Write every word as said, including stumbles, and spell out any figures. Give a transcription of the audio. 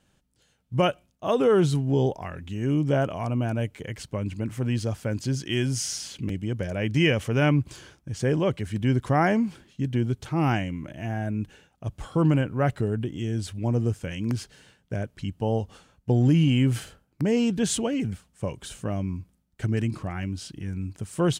But others will argue that automatic expungement for these offenses is maybe a bad idea. For them, they say, look, if you do the crime, you do the time. And a permanent record is one of the things that people believe may dissuade folks from committing crimes in the first